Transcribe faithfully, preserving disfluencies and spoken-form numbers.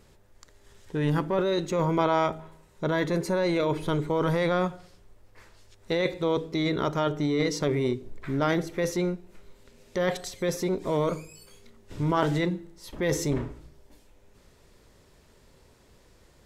तो यहाँ पर जो हमारा राइट आंसर है ये ऑप्शन फोर रहेगा। एक दो तीन अर्थात ये सभी लाइन स्पेसिंग, टेक्स्ट स्पेसिंग और मार्जिन स्पेसिंग।